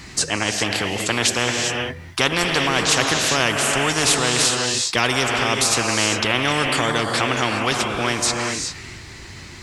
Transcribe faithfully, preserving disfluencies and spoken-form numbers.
and I think he will finish there. Getting into my checkered flag for this race, gotta give props to the man Daniel Ricciardo coming home with points.